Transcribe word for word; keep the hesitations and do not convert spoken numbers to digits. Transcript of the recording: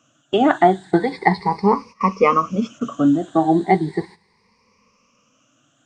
Er als Berichterstatter hat ja noch nicht begründet, warum er diese